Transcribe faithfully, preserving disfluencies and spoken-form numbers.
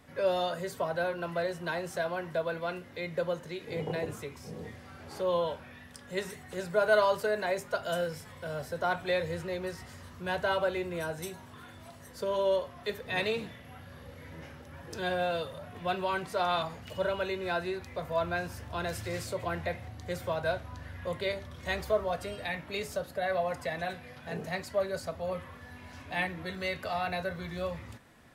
Uh, his father number is nine seven one one eight three three eight nine six. So his his brother also a nice uh, uh, sitar player. His name is Mehtab Ali Niazi. So if any uh, one wants uh, Khurram Ali Niazi's performance on a stage, so contact his father. Okay, thanks for watching and please subscribe our channel and thanks for your support, and we'll make another video